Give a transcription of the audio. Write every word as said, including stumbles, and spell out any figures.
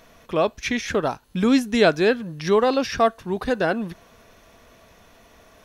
club শিষ্যরা Luis দিয়াজের জোরালো shot রুখে দেন